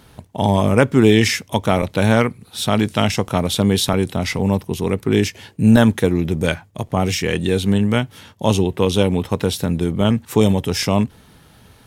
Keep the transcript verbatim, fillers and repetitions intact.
A repülés, akár a teherszállítás, akár a személyszállításra vonatkozó repülés nem került be a Párizsi Egyezménybe, azóta az elmúlt hat esztendőben folyamatosan